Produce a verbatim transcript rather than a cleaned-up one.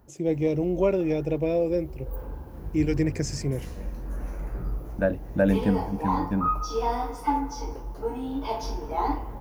Si va a quedar un guardia atrapado dentro y lo tienes que asesinar. Dale, dale, entiendo, entiendo, entiendo.